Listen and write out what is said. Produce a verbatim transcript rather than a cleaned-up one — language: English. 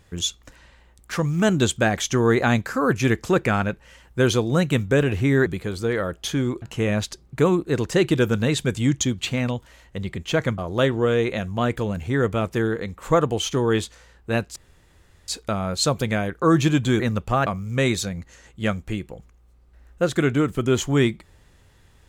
Tremendous backstory. I encourage you to click on it. There's a link embedded here because they are two podcasts. Go, it'll take you to the Naismith YouTube channel, and you can check them out, LayRay and Michael, and hear about their incredible stories. That's uh, something I urge you to do in the pod. Amazing young people. That's going to do it for this week.